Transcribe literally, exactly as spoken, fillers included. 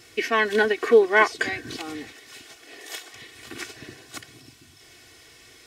You found another cool rock.